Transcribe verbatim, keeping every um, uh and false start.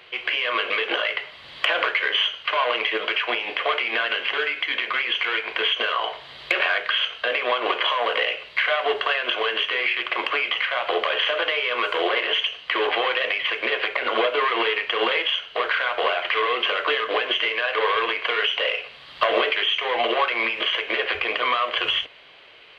eight p m at midnight. Temperatures falling to between twenty-nine and thirty-two degrees during the snow. Impacts: anyone with holiday travel plans Wednesday should complete travel by seven a m at the latest to avoid any significant weather-related delays or travel after roads are cleared Wednesday night or early Thursday. A winter storm warning means significant amounts of